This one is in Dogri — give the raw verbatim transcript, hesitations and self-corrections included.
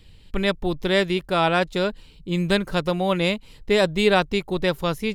अपने पुत्तरै दी कारा च इंधन खतम होने ते अद्धी राती कुतै फसी